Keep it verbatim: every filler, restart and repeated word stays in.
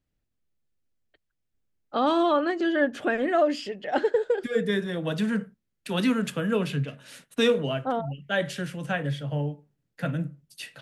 哦，那就是纯肉食者。对对对，我就是我就是纯肉食者，所以我我哦在吃蔬菜的时候，可能